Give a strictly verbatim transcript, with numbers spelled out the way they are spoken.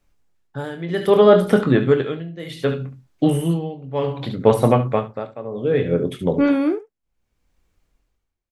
Ha, millet oralarda takılıyor. Böyle önünde işte uzun bank gibi basamak banklar falan oluyor ya öyle oturmalık. Hı.